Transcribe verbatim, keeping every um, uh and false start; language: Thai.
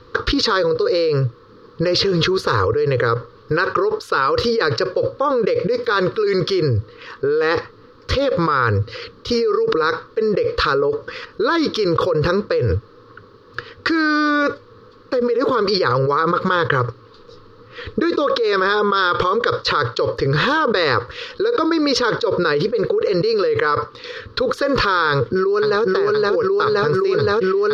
กับพี่ชายของตัวเองในเชิงชู้สาวด้วยนะครับนักรบสาวที่อยากจะปกป้องเด็กด้วยการกลืนกินและเทพมารที่รูปลักษณ์เป็นเด็กทารกไล่กินคนทั้งเป็นคือเต็มไปด้วยความอีหยาองวะมากๆครับด้วยตัวเกมฮะมาพร้อมกับฉากจบถึงห้าแบบแล้วก็ไม่มีฉากจบไหนที่เป็นกู๊ดเอนดิ้งเลยครับทุกเส้นทางล้วนแล้วแต่ล้วนแล้วล้วนแล้วล้วนแล้วล้วน